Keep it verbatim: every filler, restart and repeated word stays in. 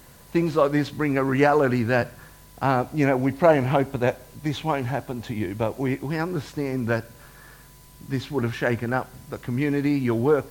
Things like this bring a reality that, uh, you know, we pray and hope that this won't happen to you, but we, we understand that this would have shaken up the community, your work